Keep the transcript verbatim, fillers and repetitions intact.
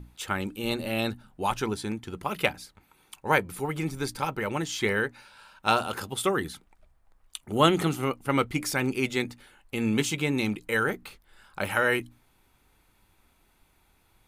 chime in and watch or listen to the podcast. All right, before we get into this topic, I want to share uh, a couple stories. One comes from, from a peak signing agent in Michigan named Eric. I hired...